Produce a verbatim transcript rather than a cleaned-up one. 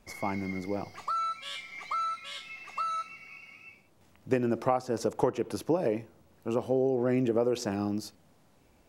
find them as well. Then in the process of courtship display, there's a whole range of other sounds